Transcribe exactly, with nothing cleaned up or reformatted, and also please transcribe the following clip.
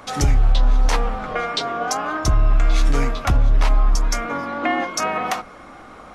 Sleep.